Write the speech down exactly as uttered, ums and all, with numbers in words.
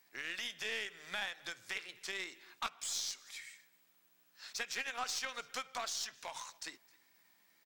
l'idée même de vérité absolue. Cette génération ne peut pas supporter